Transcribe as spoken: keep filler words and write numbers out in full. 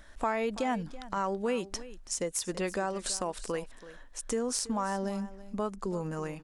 "Fire again, I'll wait," said Svidrigaïlov softly, still smiling, but gloomily.